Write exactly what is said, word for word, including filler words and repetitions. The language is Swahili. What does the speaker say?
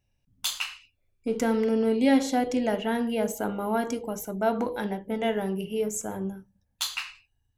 Nitamnunulia shati la rangi ya samawati kwa sababu anapenda rangi hiyo sana.